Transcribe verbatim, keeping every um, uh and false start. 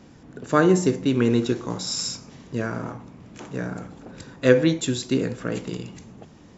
fire safety manager course ya ya every Tuesday and Friday